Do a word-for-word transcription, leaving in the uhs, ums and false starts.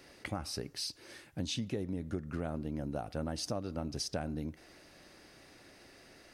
classics, and she gave me a good grounding in that, and I started understanding